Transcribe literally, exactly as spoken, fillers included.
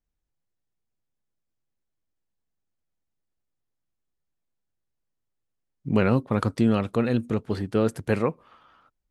Bueno, para continuar con el propósito de este perro.